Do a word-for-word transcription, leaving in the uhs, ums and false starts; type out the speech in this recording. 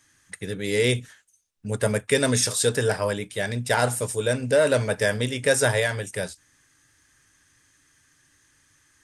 تبقي ايه، متمكنة من الشخصيات اللي حواليك، يعني انت عارفة فلان ده لما تعملي كذا هيعمل كذا.